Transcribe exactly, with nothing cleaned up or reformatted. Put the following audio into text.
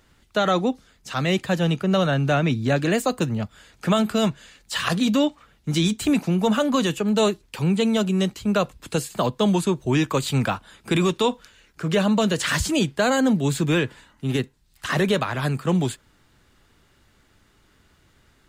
싶다라고 자메이카전이 끝나고 난 다음에 이야기를 했었거든요. 그만큼 자기도 이제 이 팀이 궁금한 거죠. 좀 더 경쟁력 있는 팀과 붙었을 때 어떤 모습을 보일 것인가. 그리고 또 그게 한 번 더 자신이 있다라는 모습을 이게 다르게 말한 그런 모습.